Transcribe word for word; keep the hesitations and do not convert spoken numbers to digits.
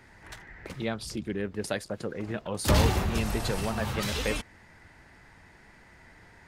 Yeah, I'm secretive, just like Special Agent. Also, me and bitch at one night in the face.